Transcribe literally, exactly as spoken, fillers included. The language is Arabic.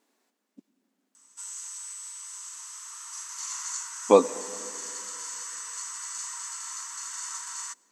اتفضل.